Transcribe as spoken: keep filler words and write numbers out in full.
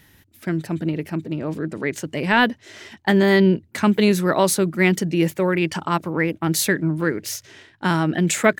from company to company over the rates that they had. And then companies were also granted the authority to operate on certain routes. Um, and truck